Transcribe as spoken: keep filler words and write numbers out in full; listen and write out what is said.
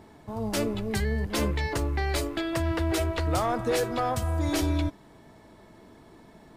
Planted my feet